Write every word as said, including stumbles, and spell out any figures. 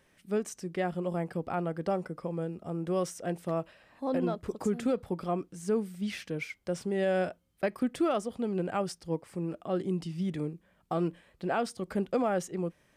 willst du gerne noch ein Kopf einer Gedanke kommen und du hast einfach hundert Prozent ein Kulturprogramm so wichtig, dass mir, weil Kultur ist auch nicht ein Ausdruck von all Individuen und den Ausdruck könnt immer als Emotion